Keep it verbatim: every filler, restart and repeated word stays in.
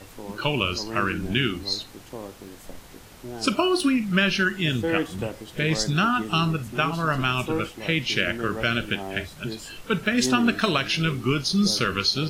Colas are in the news. Suppose we measure income based not on the dollar amount of a paycheck or benefit payment, but based on the collection of goods and services